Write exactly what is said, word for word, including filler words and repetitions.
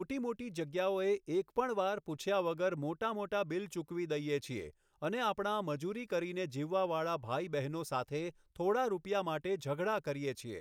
મોટી મોટી જગ્યાઓએ એક પણ વાર પૂછ્યા વગર મોટા મોટા બિલ ચૂકવી દઈએ છીએ અને આપણા મજૂરી કરીને જીવવાવાળા ભાઈ બહેનો સાથે થોડા રૂપિયા માટે ઝઘડા કરીએ છીએ.